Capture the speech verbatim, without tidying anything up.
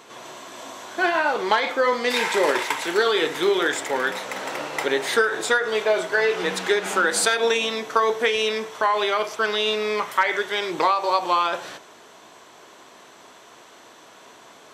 Ah, micro mini torch. It's really a jeweler's torch, but it sure, certainly does great, and it's good for acetylene, propane, polyethylene, hydrogen, blah blah blah.